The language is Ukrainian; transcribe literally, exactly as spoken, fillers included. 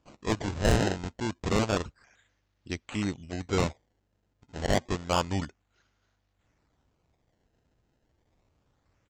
ого, ну той тренер, який буде грати на нуль.